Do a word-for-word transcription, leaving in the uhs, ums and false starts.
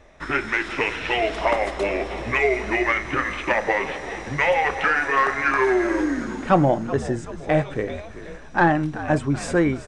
It makes us so powerful, no human can stop us, not even you! Come on, this is epic. And as we see